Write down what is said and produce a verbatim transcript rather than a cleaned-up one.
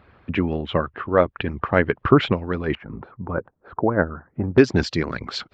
Individuals are corrupt in private personal relations, but square in business dealings.